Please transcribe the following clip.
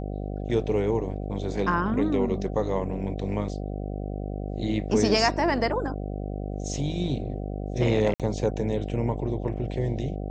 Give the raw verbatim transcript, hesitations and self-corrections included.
y otro de oro. Entonces el, Ah, el de oro te pagaban un montón más. Y ¿y si pues llegaste a vender uno? sí, eh, Chévere. alcancé a tener, yo no me acuerdo cuál fue el que vendí,